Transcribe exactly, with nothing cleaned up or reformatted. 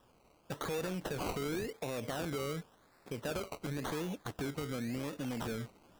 According to Hu or Daigo, developed imagery are deeper than mere imagery.